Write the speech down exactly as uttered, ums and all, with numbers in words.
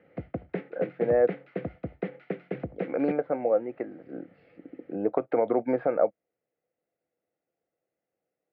الألفينات. مين مثلا مغنيك اللي كنت مضروب مثلا أو